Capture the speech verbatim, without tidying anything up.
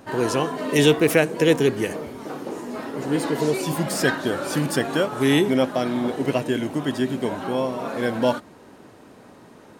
Présent et je peux faire très très bien. Je pense que c'est le seafood secteur. Seafood secteur. Oui. Nous n'avons pas un opérateur local qui dit comme quoi il y a une marque.